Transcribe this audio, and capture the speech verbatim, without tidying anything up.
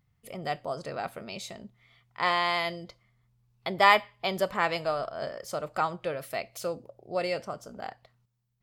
in that positive affirmation. And and that ends up having a, a sort of counter effect. So what are your thoughts on that?